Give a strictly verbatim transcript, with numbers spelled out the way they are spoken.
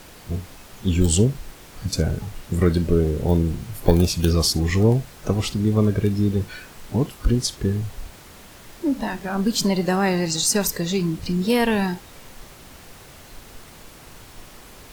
Юзу, хотя вроде бы он вполне себе заслуживал того, чтобы его наградили. Вот, в принципе... Ну так, обычная рядовая режиссерская жизнь, премьеры,